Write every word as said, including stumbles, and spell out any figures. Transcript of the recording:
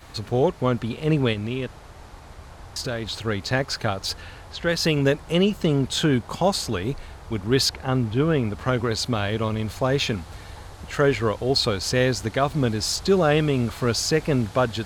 support won't be anywhere near stage three tax cuts, stressing that anything too costly would risk undoing the progress made on inflation. The Treasurer also says the government is still aiming for a second budget